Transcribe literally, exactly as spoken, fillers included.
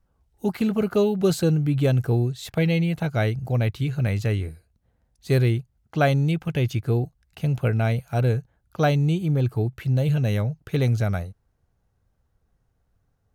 उखिलफोरखौ बोसोन बिगियानखौ सिफायनायनि थाखाय गनायथि होनाय जायो, जेरै क्लाइन्टनि फोथायथिखौ खेंफोरनाय आरो क्लाइन्टनि इमेलखौ फिन्नाय होनायाव फेलें जानाय।